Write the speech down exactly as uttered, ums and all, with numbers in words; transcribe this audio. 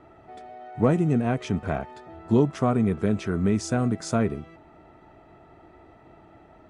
Writing an action-packed, globe-trotting adventure may sound exciting,